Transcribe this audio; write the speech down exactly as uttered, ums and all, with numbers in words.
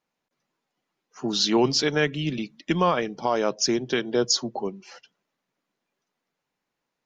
Fusionsenergie liegt immer ein paar Jahrzehnte in der Zukunft.